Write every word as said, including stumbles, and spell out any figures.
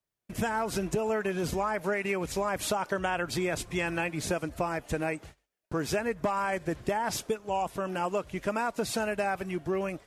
thousand Dillard. It is live radio. It's live Soccer Matters, E S P N ninety-seven point five tonight. Presented by the Daspit Law Firm. Now, look, you come out to Senate Avenue Brewing,